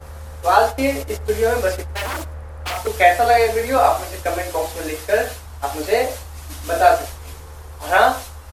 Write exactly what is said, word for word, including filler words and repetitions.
तो आज के इस वीडियो में बस इतना ही। आपको कैसा लगा वीडियो आप मुझे कमेंट बॉक्स में लिखकर आप मुझे बता सकते हैं। और हाँ,